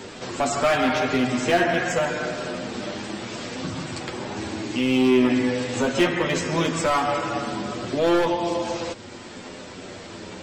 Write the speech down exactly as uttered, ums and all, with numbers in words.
Пасхальная Четыредесятница. И затем повествуется о